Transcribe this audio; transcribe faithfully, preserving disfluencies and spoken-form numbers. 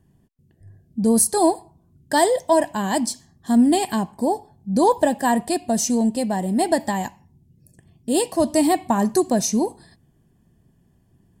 दोस्तों, कल और आज हमने आपको दो प्रकार के पशुओं के बारे में बताया। एक होते हैं पालतू पशु